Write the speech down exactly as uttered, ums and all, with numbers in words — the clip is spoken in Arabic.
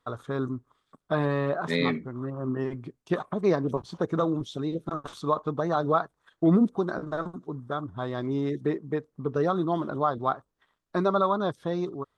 على فيلم، آه، اسمع تمام. برنامج ك- حاجه يعني بسيطه كده ومسليه في نفس الوقت تضيع الوقت، وممكن انام قدامها يعني ب- ب- بتضيع لي نوع من انواع الوقت. انما لو انا فايق